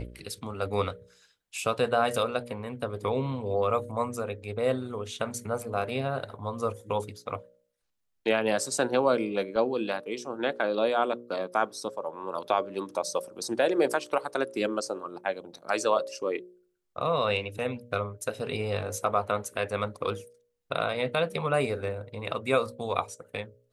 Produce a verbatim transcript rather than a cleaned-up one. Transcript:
اسمه اللاجونة. الشاطئ ده عايز اقول لك ان انت بتعوم ووراك منظر الجبال والشمس نازلة عليها، منظر خرافي بصراحة. يعني اساسا هو الجو اللي هتعيشه هناك هيضيع لك تعب السفر عموما او تعب اليوم بتاع السفر، بس متهيألي ما ينفعش تروح تلات ايام مثلا ولا حاجه، انت عايزه وقت شويه. اه يعني فاهم، انت لما تسافر ايه سبع تمن ساعات زي ما انت قلت، فيعني تلات ايام قليل، يعني قضيها اسبوع احسن، فاهم.